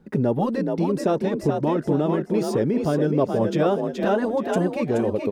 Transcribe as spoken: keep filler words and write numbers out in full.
એક નવોદિત ટીમ સાથે ફૂટબોલ ટૂર્નામેન્ટની સેમીફાઇનલમાં પહોંચ્યા ત્યારે હું ચોંકી ગયો હતો.